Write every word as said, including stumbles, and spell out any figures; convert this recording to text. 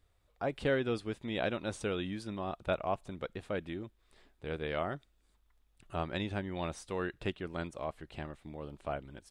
I carry those with me. I don't necessarily use them uh, that often, but if I do, there they are. Um, anytime you want to store, take your lens off your camera for more than five minutes,